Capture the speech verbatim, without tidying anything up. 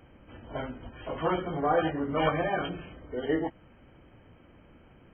And a person writing with no hands, they're able